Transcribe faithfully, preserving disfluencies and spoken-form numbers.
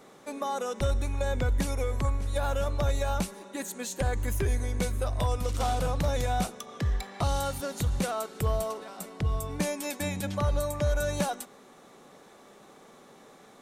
Arada dinlemek yüreğim yaramaya, geçmişteki sevgimizi ol karamaya. Azıcık yatlav, beni benim balonlara yat.